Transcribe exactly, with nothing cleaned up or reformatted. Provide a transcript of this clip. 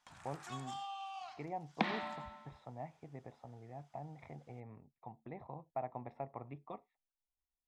Pon- mm, crean todos estos personajes de personalidad tan gen- em, complejos para conversar por Discord.